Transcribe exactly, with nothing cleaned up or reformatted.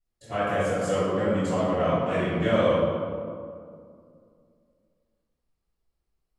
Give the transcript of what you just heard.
podcast episode, we're going to be talking about letting go.